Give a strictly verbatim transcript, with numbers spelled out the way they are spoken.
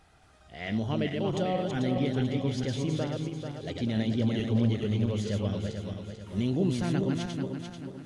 Eh, Mohamed Motar anaingia kwenye kikosi cha Simba, lakini anaingia moja kwa moja kwenye kikosi cha Kwanza. Ni ngumu sana kwa